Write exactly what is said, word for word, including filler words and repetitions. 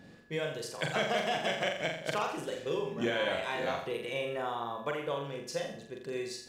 beyond the stock. Stock is like boom, right? Yeah, yeah, I, I yeah. loved it, and uh, but it all made sense because